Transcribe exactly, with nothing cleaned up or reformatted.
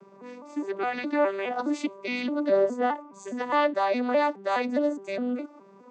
Sizi böyle görmeye alışık değil bu gözler. Sizi her daim ayaktaydınız değil mi?